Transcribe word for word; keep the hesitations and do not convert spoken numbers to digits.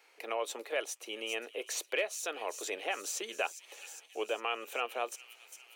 kanal som kvällstidningen Expressen har på sin hemsida och där man framförallt